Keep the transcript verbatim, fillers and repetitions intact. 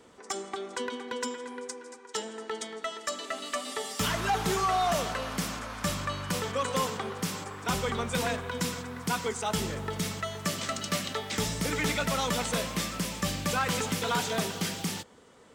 दोस्तों ना कोई मंजिल है ना कोई साथी है, फिर भी निकल पड़ा घर से, चाहे जिसकी तलाश है